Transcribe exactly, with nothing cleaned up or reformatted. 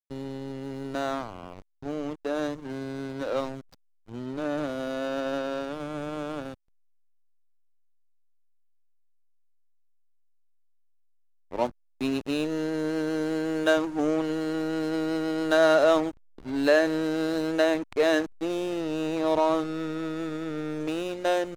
نعبد الأصنام رب إنهن أضللن كثيرا من الناس